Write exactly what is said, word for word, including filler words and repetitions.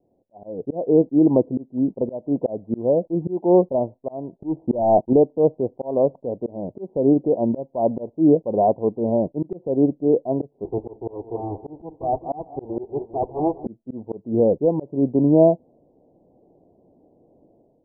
यह एक ईल मछली की प्रजाति का जीव है। इस जीव को ट्रांसप्लांटिस या लेप्टोसेफालस कहते हैं। इसके शरीर के अंदर पारदर्शी पदार्थ होते हैं। इनके शरीर के अंग छोटे छोटे होते हैं। इनके पास आँख के लिए एक साधारण ट्यूब होती है। यह मछली दुनिया